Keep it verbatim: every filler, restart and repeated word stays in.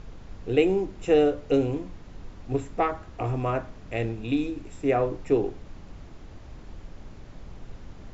Ling Cher Eng, Mustaq Ahmad, and Lee Siew Choh.